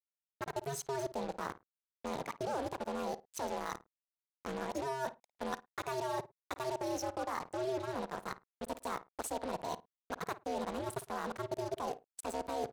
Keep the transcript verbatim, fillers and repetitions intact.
私正直言うか、なんか色を見たことない少女は、あの、色、この赤色、赤色という情報がどういうものなのかをさ、めちゃくちゃ教え込まれて、赤っていうのが何を指すかは完璧に理解した状態